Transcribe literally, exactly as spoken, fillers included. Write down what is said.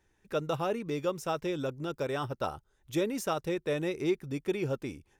કંદહારી બેગમ સાથે લગ્ન કર્યાં હતાં, જેની સાથે તેને એક દીકરી હતી.